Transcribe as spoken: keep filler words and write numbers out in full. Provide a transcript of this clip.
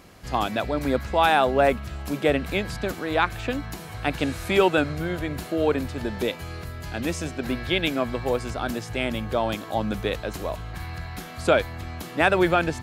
time, that when we apply our leg, we get an instant reaction and can feel them moving forward into the bit. And this is the beginning of the horse's understanding going on the bit as well. So now that we've understood